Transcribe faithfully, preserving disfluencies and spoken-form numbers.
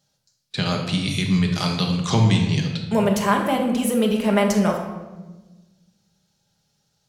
Therapie eben mit anderen kombiniert. Momentan werden diese Medikamente noch